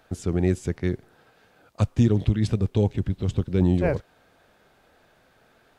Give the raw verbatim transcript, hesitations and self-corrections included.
Venezia che attira un turista da Tokyo piuttosto che da New York. Certo.